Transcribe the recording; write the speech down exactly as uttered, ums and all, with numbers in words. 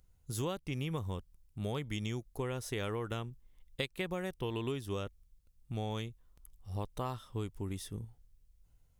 যোৱা তিনি মাহত মই বিনিয়োগ কৰা শ্বেয়াৰৰ দাম একেবাৰে তললৈ যোৱাত মই হতাশ হৈ পৰিছোঁ।